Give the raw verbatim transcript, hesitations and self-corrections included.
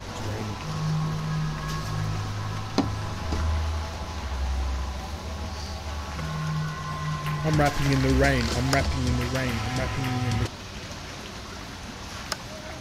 I'm rapping in the rain, I'm rapping in the rain, I'm rapping in the